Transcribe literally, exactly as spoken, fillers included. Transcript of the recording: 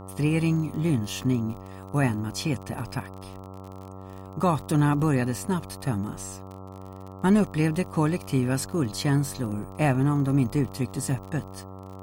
kastrering, lynchning och en macheteattack. Gatorna började snabbt tömmas. Man upplevde kollektiva skuldkänslor även om de inte uttrycktes öppet.